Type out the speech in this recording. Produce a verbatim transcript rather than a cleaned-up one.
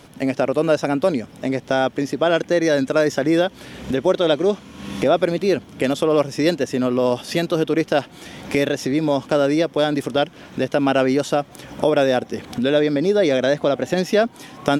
en esta rotonda de San Antonio, en esta principal arteria de entrada y salida del Puerto de la Cruz, que va a permitir que no solo los residentes, sino los cientos de turistas que recibimos cada día puedan disfrutar de esta maravillosa obra de arte. Le doy la bienvenida y agradezco la presencia tanto